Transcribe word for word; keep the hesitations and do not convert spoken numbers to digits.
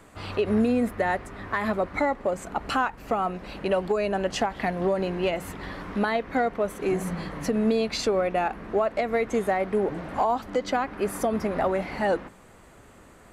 It means that I have a purpose apart from, you know, going on the track and running. Yes, my purpose is to make sure that whatever it is I do off the track is something that will help